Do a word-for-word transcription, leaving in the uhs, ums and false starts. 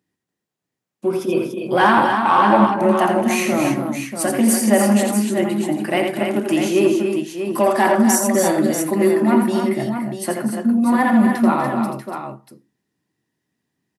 Porque lá a água brotava no chão. Só que eles fizeram uma estrutura de concreto para proteger e colocaram umas canas, ficou meio que uma bica. Só que não era muito alto.